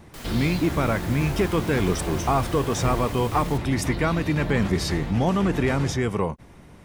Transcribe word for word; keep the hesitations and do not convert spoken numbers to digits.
Η παρακμή και το τέλος τους. Αυτό το Σάββατο αποκλειστικά με την επένδυση. Μόνο με τρία κόμμα πέντε ευρώ.